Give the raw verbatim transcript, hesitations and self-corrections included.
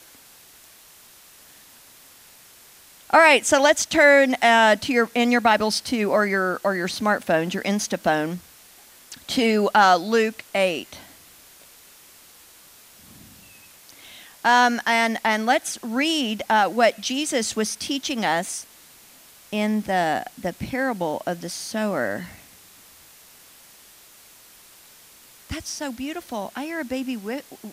All right, so let's turn uh, to your in your Bibles to or your or your smartphones, your Instaphone, to uh, Luke eight. Um, and and let's read uh, what Jesus was teaching us in the the parable of the sower. That's so beautiful. I hear a baby whi-